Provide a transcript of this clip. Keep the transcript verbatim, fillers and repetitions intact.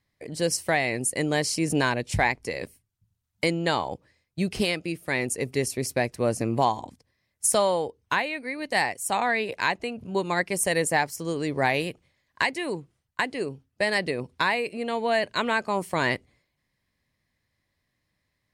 just friends unless she's not attractive. And no, you can't be friends if disrespect was involved. So I agree with that. Sorry. I think what Marcus said is absolutely right. I do. I do. Ben, I do. I, you know what? I'm not going to front.